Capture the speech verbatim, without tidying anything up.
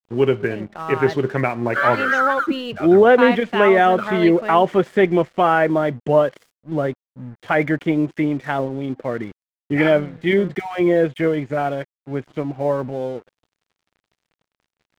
would have been if this would have come out in like I August. Mean, there won't be Let me just lay out to you Quinn. Alpha Sigma Phi my butt like Tiger King themed Halloween party. You're gonna have dudes going as Joey Exotic with some horrible